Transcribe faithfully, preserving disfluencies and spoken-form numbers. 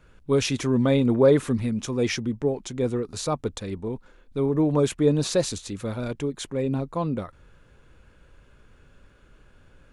Were she to remain away from him till they should be brought together at the supper table, there would almost be a necessity for her to explain her conduct.